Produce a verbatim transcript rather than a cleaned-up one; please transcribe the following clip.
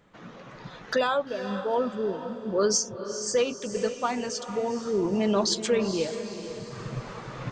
Cloudland Ballroom was said to be the finest ballroom in Australia.